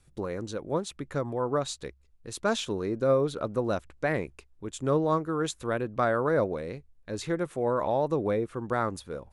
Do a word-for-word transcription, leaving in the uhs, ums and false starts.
blends at once become more rustic, especially those of the left bank, which no longer is threaded by a railway, as heretofore all the way from Brownsville.